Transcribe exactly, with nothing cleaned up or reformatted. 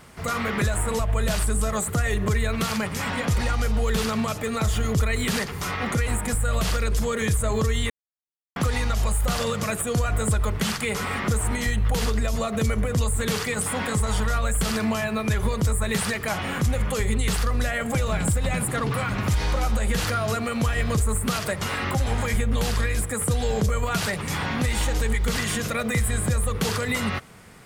Біля села поля всі заростають бур'янами, як плями болю на мапі нашої України. Українські села перетворюються у руїни. Коліна поставили працювати за копійки, висміюють побут для влади, ми бидло селюки. Сука зажралися, немає на них гонти залізняка. Не в той гній стромляє вила селянська рука. Правда гірка, але ми маємо це знати. Кому вигідно українське село вбивати, нищити віковіші традиції, зв'язок поколінь.